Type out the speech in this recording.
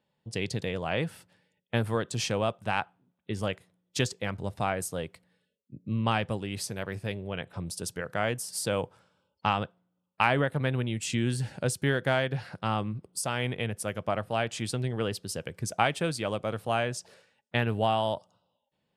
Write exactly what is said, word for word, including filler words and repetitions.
day-to-day life, and for it to show up, that is like just amplifies like my beliefs and everything when it comes to spirit guides. So um I recommend when you choose a spirit guide um sign and it's like a butterfly, choose something really specific, because I chose yellow butterflies, and while